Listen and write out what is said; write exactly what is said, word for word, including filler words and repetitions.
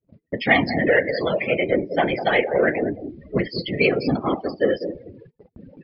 The transmitter is located in Sunnyside, Oregon, with studios and offices.